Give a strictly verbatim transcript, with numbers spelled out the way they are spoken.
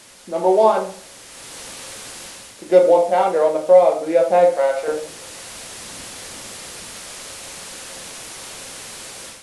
Number one, it's a good one pounder on the frog, Booyah Tag Crasher.